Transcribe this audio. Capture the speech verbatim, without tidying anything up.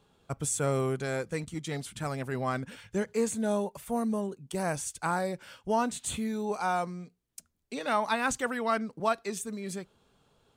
episode. Uh, thank you, James, for telling everyone. There is no formal guest. I want to, um, you know, I ask everyone, what is the music